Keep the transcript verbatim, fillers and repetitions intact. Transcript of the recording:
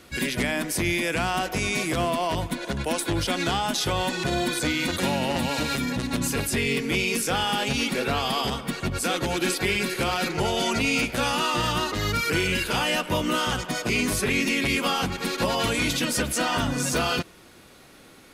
Prižgem si radio, poslušam našo muziko, srce mi zaigra, zagode spet harmonika. Prihaja pomlad in sredi livat, poiščem srca za